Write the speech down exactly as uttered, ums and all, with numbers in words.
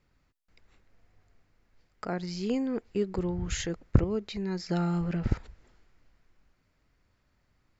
корзину игрушек про динозавров